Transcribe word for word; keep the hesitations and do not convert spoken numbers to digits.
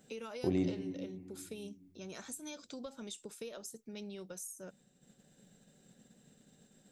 ايه رأيك قولي لي. ال- البوفيه؟ يعني انا حاسه ان هي خطوبه فمش بوفيه او ست منيو بس.